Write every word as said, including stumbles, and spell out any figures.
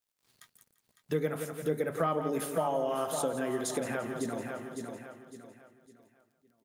they're gonna they're gonna probably fall off. So now you're just gonna have you know you know.